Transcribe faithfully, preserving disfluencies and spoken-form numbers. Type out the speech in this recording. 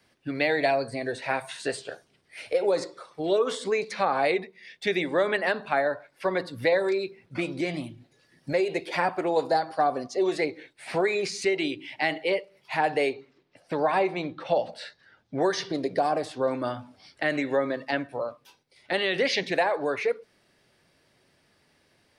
who married Alexander's half-sister. It was closely tied to the Roman Empire from its very beginning, made the capital of that province. It was a free city, and it had a thriving cult, worshiping the goddess Roma and the Roman emperor. And in addition to that worship,